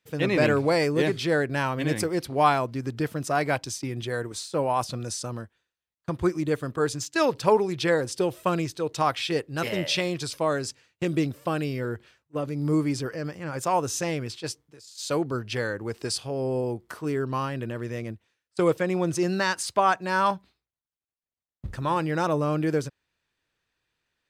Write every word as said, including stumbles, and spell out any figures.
in Anything. a better way. Look yeah. at Jared now. I mean, Anything. it's it's wild, dude. The difference I got to see in Jared was so awesome this summer. Completely different person. Still totally Jared. Still funny. Still talk shit. Nothing yeah. changed as far as him being funny or loving movies or, you know, it's all the same. It's just this sober Jared with this whole clear mind and everything. And so if anyone's in that spot now, come on, you're not alone, dude. There's